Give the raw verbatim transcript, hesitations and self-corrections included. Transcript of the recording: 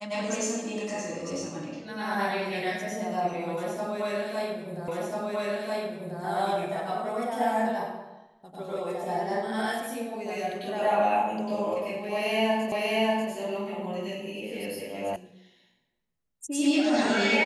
empresa tiene que hacerlo de esa manera. Nada, gracias a darle esta vuelta y esta vuelta y nada, ahorita aprovecharla, aprovecharla al máximo, cuidar tu trabajo, todo lo que puedas, puedas hacer lo mejor de ti, que Dios te lleve. Sí,